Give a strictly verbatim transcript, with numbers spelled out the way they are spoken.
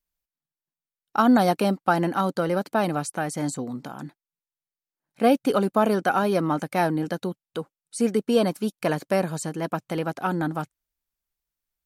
Anna ja Kemppainen autoilivat päinvastaiseen suuntaan. Reitti oli parilta aiemmalta käynniltä tuttu, silti pienet vikkelät perhoset lepattelivat Annan vat.